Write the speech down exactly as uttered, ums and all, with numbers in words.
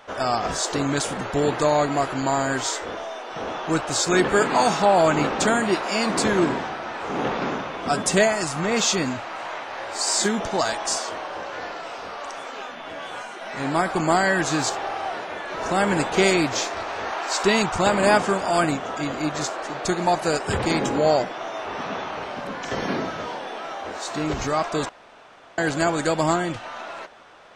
Uh, Sting missed with the Bulldog. Michael Myers with the sleeper. Oh, and he turned it into a transmission suplex. And Michael Myers is climbing the cage. Sting climbing after him. Oh, and he, he, he just he took him off the, the cage wall. Sting dropped those. Myers now with a go behind.